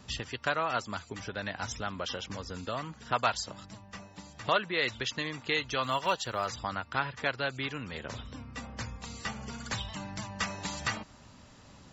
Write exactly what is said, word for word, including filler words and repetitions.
شفیقه را از محکوم شدن اسلم به شش ماه زندان خبر ساخت. حال بیایید بشنویم که جان آقا چرا از خانه قهر کرده بیرون می رود.